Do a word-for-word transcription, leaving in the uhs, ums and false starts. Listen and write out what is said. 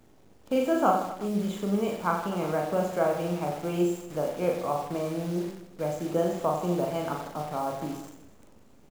Cases of indiscriminate parking and reckless driving have raised the ire of many residents forcing the hand of authorities